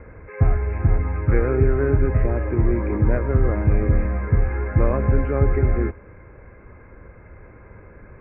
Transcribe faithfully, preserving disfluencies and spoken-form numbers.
Failure is a chapter we can never write. Lost and drunk and